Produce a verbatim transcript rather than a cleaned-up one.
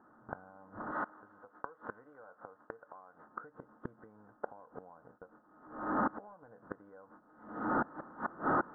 Um, this is the first video I posted on cricket keeping part one. It's a four minute video.